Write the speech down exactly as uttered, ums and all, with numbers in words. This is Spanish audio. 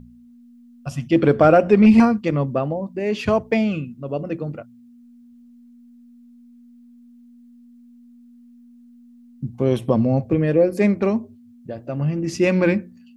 Así que prepárate, mija, que nos vamos de shopping, nos vamos de compra. Pues vamos primero al centro, ya estamos en diciembre,